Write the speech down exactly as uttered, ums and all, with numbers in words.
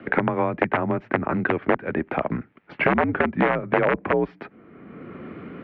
Kamera, die damals den Angriff miterlebt haben. Streamen könnt ihr The Outpost